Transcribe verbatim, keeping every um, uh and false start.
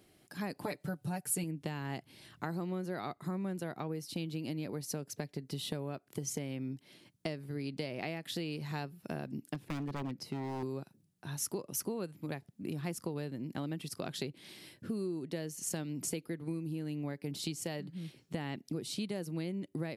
quite, quite perplexing that our hormones are our hormones are always changing, and yet we're still expected to show up the same every day. I actually have um, a friend that I went to Uh, school, school with, high school with, and elementary school actually, who does some sacred womb healing work. And she said mm-hmm. that what she does when, right